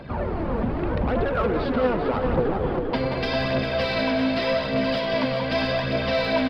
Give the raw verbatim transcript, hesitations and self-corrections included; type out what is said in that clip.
I don't understand that.